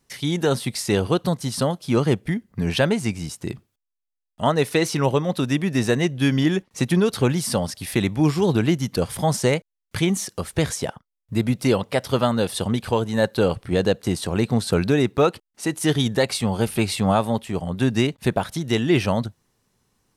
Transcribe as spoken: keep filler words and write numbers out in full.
cri d'un succès retentissant qui aurait pu ne jamais exister. En effet, si l'on remonte au début des années deux mille, c'est une autre licence qui fait les beaux jours de l'éditeur français Prince of Persia. Débutée en quatre-vingt-neuf sur micro-ordinateur puis adaptée sur les consoles de l'époque, cette série d'action, réflexion, aventure en deux D fait partie des légendes